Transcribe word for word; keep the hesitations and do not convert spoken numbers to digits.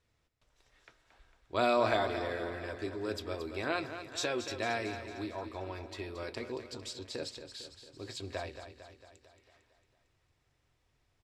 Well, howdy there, Internet people, it's Bo again. So today we are going to uh, take a look at some statistics, look at some data.